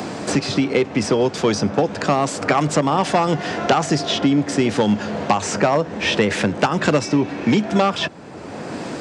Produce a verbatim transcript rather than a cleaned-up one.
sechzigste Episode von unserem Podcast. Ganz am Anfang, das ist die Stimme von Pascal Steffen. Danke, dass du mitmachst.